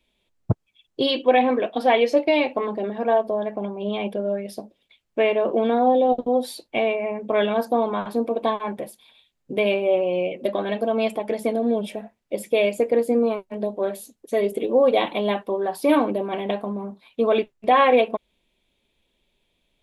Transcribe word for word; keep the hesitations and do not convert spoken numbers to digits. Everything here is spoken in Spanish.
Y por ejemplo, o sea, yo sé que como que ha mejorado toda la economía y todo eso, pero uno de los eh, problemas como más importantes de, de cuando una economía está creciendo mucho es que ese crecimiento pues se distribuya en la población de manera como igualitaria y